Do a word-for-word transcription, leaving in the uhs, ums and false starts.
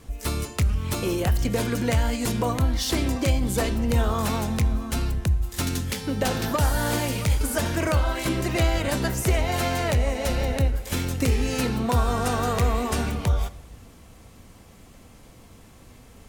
Я в тебя влюбляюсь больше день за днем. Давай закроем дверь ото всех, ты мой.